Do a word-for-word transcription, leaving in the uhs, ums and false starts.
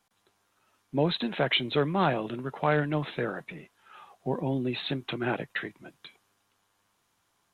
Most infections are mild and require no therapy, or only symptomatic treatment.